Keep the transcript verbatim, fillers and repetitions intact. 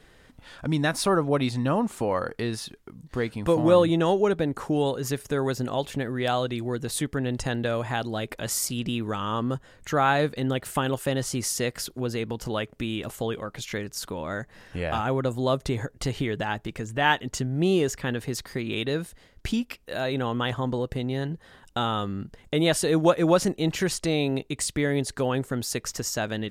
I mean, that's sort of what he's known for, is breaking but form. But, Will, you know what would have been cool is if there was an alternate reality where the Super Nintendo had, like, a C D ROM drive, and, like, Final Fantasy six was able to, like, be a fully orchestrated score. Yeah. Uh, I would have loved to, to hear that, because that, to me, is kind of his creative peak, uh, you know, in my humble opinion. Um, and yes, it, w- it was an interesting experience going from six to seven. It